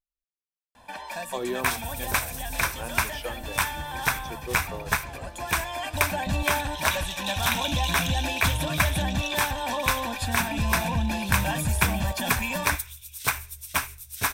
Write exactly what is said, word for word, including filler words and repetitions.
آیا ممکن است من نشان دهم چطور کار کنم؟